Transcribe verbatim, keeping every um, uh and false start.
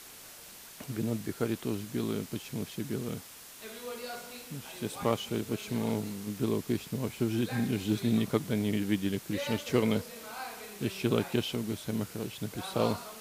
Бинод Бихари тоже белые, почему все белые? Все спрашивали, почему белого Кришну вообще в жизни, в жизни никогда не видели. Кришна черный. И Шрила Кешав Госвами Махарадж написал,